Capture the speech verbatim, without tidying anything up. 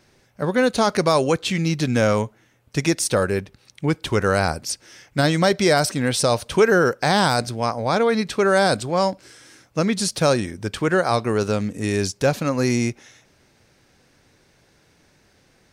And we're going to talk about what you need to know to get started with Twitter ads. Now, you might be asking yourself, Twitter ads, why, why do I need Twitter ads? Well, let me just tell you, the Twitter algorithm is definitely